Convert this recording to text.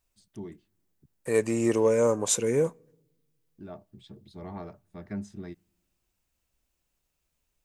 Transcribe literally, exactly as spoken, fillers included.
ستوي. هي دي رواية مصرية؟ لا مش بصراحة، لا، فكنسل.